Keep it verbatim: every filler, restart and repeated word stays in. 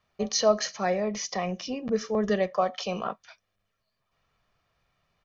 The White Sox fired Stanky before the record came up.